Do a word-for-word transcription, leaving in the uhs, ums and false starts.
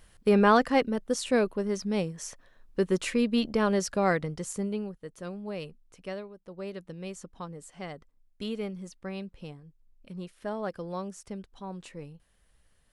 The Amalekite met the stroke with his mace, but the tree beat down his guard, and descending with its own weight, together with the weight of the mace upon his head, beat in his brain pan, and he fell like a long-stemmed palm tree.